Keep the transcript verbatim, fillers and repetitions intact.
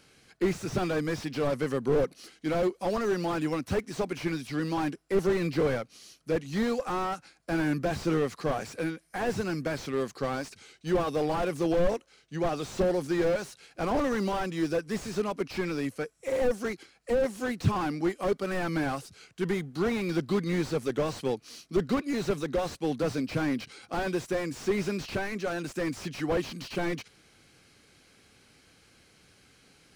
Easter Sunday message that I've ever brought. You know, I want to remind you, I want to take this opportunity to remind every enjoyer that you are an ambassador of Christ. And as an ambassador of Christ, you are the light of the world, you are the salt of the earth. And I want to remind you that this is an opportunity for every every time we open our mouth to be bringing the good news of the gospel. The good news of the gospel doesn't change. I understand seasons change, I understand situations change.